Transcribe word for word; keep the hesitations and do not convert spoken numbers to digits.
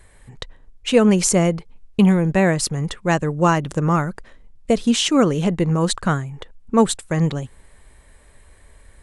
She only said, in her embarrassment rather wide of the mark, that he surely had been most kind, most friendly.